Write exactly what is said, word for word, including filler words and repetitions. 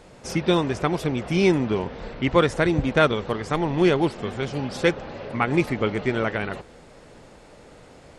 Sitio donde estamos emitiendo y por estar invitados, porque estamos muy a gusto. Es un set magnífico el que tiene la cadena.